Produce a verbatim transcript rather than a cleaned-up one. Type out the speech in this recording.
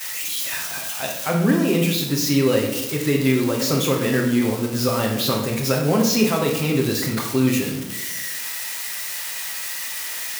I, I'm really interested to see like if they do like some sort of interview on the design or something, because I want to see how they came to this conclusion.